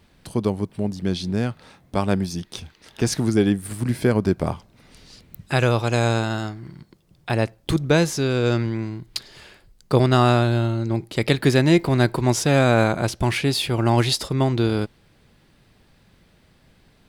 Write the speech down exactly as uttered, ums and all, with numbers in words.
trop dans votre monde imaginaire par la musique. Qu'est-ce que vous avez voulu faire au départ ? Alors, à la, à la toute base, euh, quand on a, donc, il y a quelques années, quand on a commencé à, à se pencher sur l'enregistrement de,